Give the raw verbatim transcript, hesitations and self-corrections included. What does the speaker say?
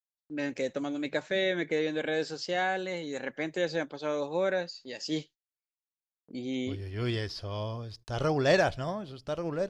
Me quedé tomando mi café, me quedé viendo redes sociales y de repente ya se me han pasado dos horas y así. Uy, Y uy, uy, eso está reguleras, ¿no? Eso está regular.